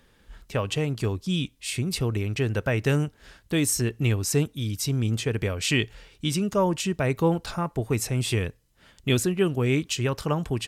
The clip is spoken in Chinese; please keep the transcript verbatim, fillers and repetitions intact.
挑战有意寻求连任的拜登。对此，纽森已经明确地表示，已经告知白宫他不会参选。纽森认为，只要特朗普